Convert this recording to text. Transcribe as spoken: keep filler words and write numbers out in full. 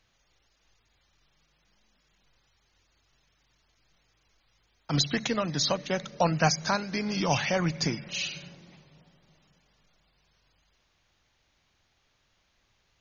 I'm speaking on the subject, understanding your heritage.